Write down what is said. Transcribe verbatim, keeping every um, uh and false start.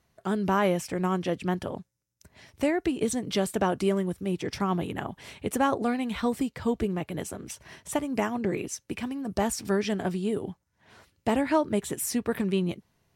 unbiased or non-judgmental. Therapy isn't just about dealing with major trauma, you know. It's about learning healthy coping mechanisms, setting boundaries, becoming the best version of you. BetterHelp makes it super convenient